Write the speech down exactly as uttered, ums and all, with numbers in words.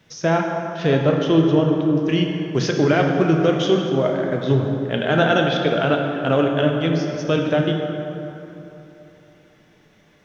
ساعه في دارك سولز واحد و اتنين و تلاتة ولعبوا كل الدارك سولز وحفظوها. يعني انا انا مش كده، انا انا اقول لك انا الجيمز ستايل بتاعتي